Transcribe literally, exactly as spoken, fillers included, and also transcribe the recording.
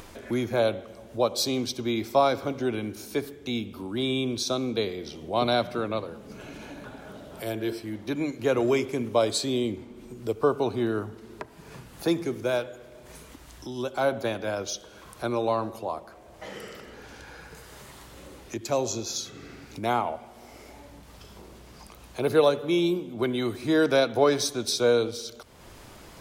We've had what seems to be five hundred fifty green Sundays, one after another. And if you didn't get awakened by seeing the purple here, think of that Advent as an alarm clock. It tells us now. And if you're like me, when you hear that voice that says,